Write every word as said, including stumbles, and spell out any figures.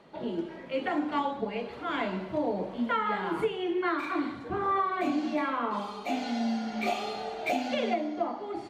会当交陪太后伊啊！当真啊！哎呀，既然大哥。